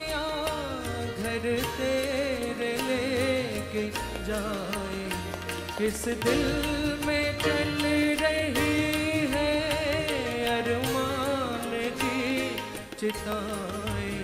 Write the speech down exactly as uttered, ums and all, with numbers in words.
घर तेरे लेके जाए, इस दिल में चल रही है अरमान की चिताएं।